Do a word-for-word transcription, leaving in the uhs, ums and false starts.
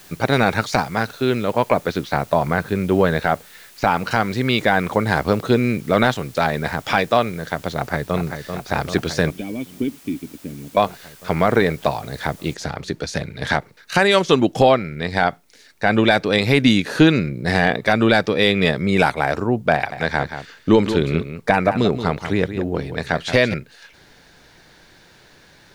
พัฒนาทักษะมากขึ้นแล้วก็กลับไปศึกษาต่อมากขึ้นด้วยนะครับสามคำที่มีการค้นหาเพิ่มขึ้นแล้วน่าสนใจนะฮะ Python นะครับภาษา Python สามสิบเปอร์เซ็นต์ JavaScript สี่สิบเปอร์เซ็นต์ ก็คำว่าเรียนต่อนะครับอีก สามสิบเปอร์เซ็นต์ นะครับค่านิยมส่วนบุคคลนะครับการดูแลตัวเองให้ดีขึ้นนะฮะการดูแลตัวเองเนี่ยมีหลากหลายรูปแบบนะครับรวมถึงการรับมือกับความเครียดด้วยนะครับเช่น